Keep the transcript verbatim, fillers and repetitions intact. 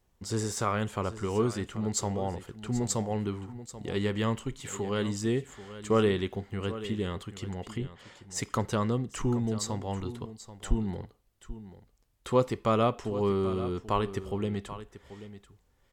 Ça, ça sert à rien de faire la pleureuse et tout le monde s'en branle en fait. Tout le monde s'en branle de vous. Il y, y a bien un truc qu'il faut réaliser. Tu vois, les, les contenus Red Pill et un truc qui m'ont appris, c'est que quand t'es un homme, tout le monde s'en branle de toi. Tout le monde. Toi, t'es pas là pour euh, parler de tes problèmes et tout.